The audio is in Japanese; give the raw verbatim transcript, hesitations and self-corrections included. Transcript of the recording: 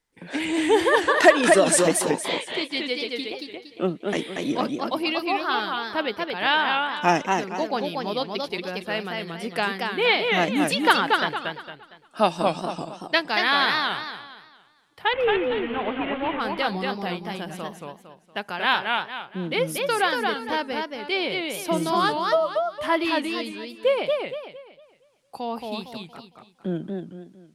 タリーズは最高。お昼ご飯食べてから午後に戻ってきてくださいまでの時間でにじかんあったんだ。だからタリーのお昼ご飯では物足りなさそう。だからレストランで食べてその後タリーズ行ってコーヒーとか